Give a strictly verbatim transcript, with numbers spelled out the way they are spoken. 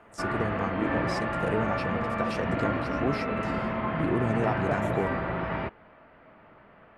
بس كده هم عاملينه، بس انت تقريبا عشان ما تفتحش قد كده ما تشوفوش. بيقولوا هنلعب جدعان كورة.